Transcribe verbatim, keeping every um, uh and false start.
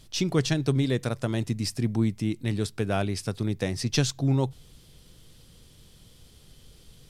cinquecentomila trattamenti distribuiti negli ospedali statunitensi, ciascuno